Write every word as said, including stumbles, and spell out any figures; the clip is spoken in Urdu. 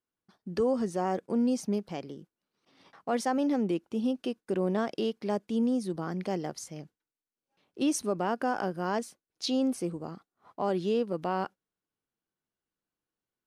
دو ہزار انیس میں پھیلی۔ اور سامعین، ہم دیکھتے ہیں کہ کرونا ایک لاطینی زبان کا لفظ ہے۔ اس وبا کا آغاز چین سے ہوا اور یہ وبا